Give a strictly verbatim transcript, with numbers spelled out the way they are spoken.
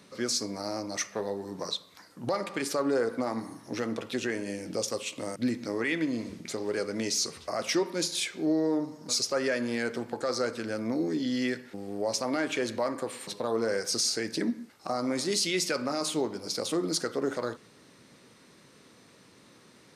соответственно, на нашу правовую базу. Банки представляют нам уже на протяжении достаточно длительного времени, целого ряда месяцев, отчетность о состоянии этого показателя. Ну и основная часть банков справляется с этим. Но здесь есть одна особенность, особенность, которая характеризует